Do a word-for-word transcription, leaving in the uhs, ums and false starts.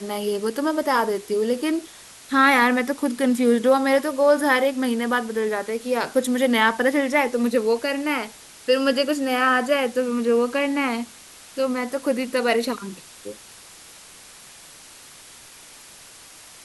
नहीं है वो तो मैं बता देती हूँ, लेकिन हाँ यार मैं तो खुद कंफ्यूज हूँ। मेरे तो गोल्स हर एक महीने बाद बदल जाते हैं कि या- कुछ मुझे नया पता चल जाए तो मुझे वो करना है, फिर मुझे कुछ नया आ जाए तो फिर मुझे वो करना है। तो मैं तो खुद ही तो परेशान हूँ।